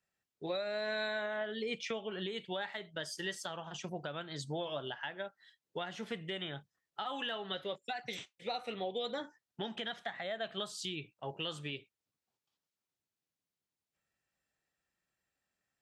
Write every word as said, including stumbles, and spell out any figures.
ولقيت شغل، لقيت واحد بس لسه هاروح أشوفه كمان أسبوع والّا حاجة، وهاشوف الدنيا، أو لو ما اتوفقتش بقى في الموضوع ده، ممكن أفتح عيادة class C أو class B.